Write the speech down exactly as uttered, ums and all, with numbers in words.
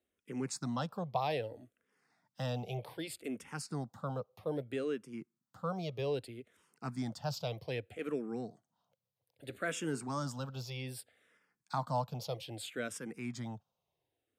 in which the microbiome and increased intestinal perme permeability, permeability of the intestine play a pivotal role. Depression, as well as liver disease, alcohol consumption, stress, and aging